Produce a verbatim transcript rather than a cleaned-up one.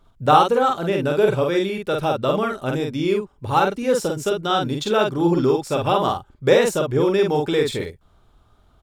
દાદરા અને નગર હવેલી તથા દમણ અને દીવ ભારતીય સંસદના નીચલા ગૃહ લોકસભામાં બે સભ્યોને મોકલે છે.